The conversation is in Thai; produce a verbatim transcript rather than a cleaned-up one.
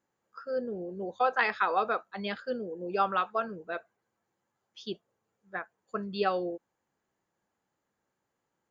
คือหนู หนูเข้าใจค่ะว่าแบบอันเนี้ยคือหนู หนูยอมรับว่าหนูแบบผิดแบบคนเดียว